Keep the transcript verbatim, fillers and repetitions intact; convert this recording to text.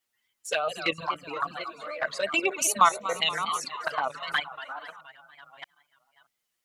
So he didn't want to be on my career. So I think it was smart for him to cut out my